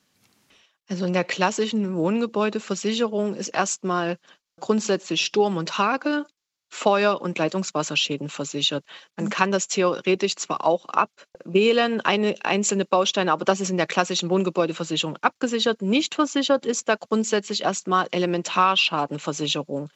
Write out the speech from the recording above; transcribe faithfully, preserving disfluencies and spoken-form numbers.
Also in der klassischen Wohngebäudeversicherung ist erstmal grundsätzlich Sturm und Hagel, Feuer und Leitungswasserschäden versichert. Man kann das theoretisch zwar auch abwählen, eine einzelne Bausteine, aber das ist in der klassischen Wohngebäudeversicherung abgesichert. Nicht versichert ist da grundsätzlich erstmal Elementarschadenversicherung.